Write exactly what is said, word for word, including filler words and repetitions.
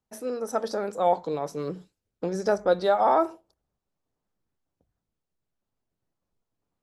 Essen, das habe ich dann jetzt auch genossen. Und wie sieht das bei dir aus?